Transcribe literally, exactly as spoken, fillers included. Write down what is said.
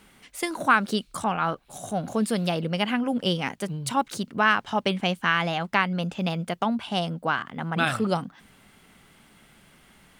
ซึ่งความคิดของเราของคนส่วนใหญ่หรือแม้กระทั่งลุงเองอ่ะจะชอบคิดว่าพอเป็นไฟฟ้าแล้วการ maintenance จะต้องแพงกว่าน้ำมันเครื่อง